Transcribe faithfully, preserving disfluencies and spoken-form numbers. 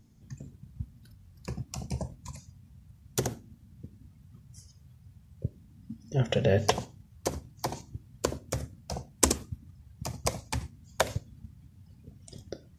After that,